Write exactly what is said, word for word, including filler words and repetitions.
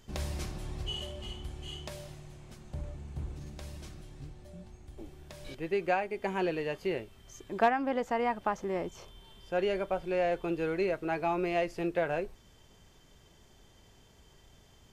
दीदी गाय के कहाँ ले ले जा छिए? गरम भेले सरिया के पास ले आइ छी। सरिया के पास ले आए कौन जरूरी? अपना गांव में आई सेंटर है।